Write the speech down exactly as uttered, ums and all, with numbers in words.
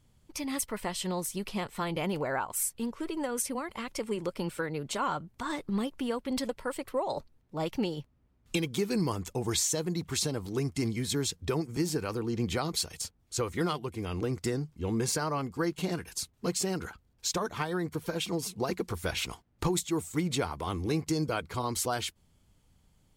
LinkedIn has professionals you can't find anywhere else, including those who aren't actively looking for a new job, but might be open to the perfect role, like me. In a given month, over seventy percent of LinkedIn users don't visit other leading job sites. So if you're not looking on LinkedIn, you'll miss out on great candidates, like Sandra. Start hiring professionals like a professional. Post your free job on linkedin dot com slash